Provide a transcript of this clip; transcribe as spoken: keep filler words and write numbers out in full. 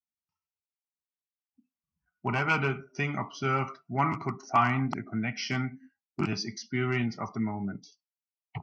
Whatever the thing observed, one could find a connection with his experience of the moment.